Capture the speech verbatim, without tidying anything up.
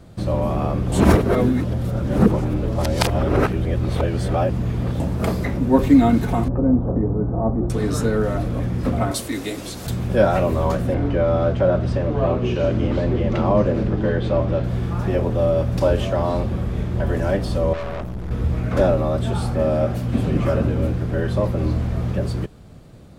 Så um, um, I'm using it in service side. Working on confidence, because obviously is there uh, the past few games? Yeah, I don't know. I think uh, try to have the same approach uh, game in, game out, and prepare yourself to be able to play strong every night. So uh, yeah, I don't know. That's just, uh, just what you try to do and prepare yourself and against the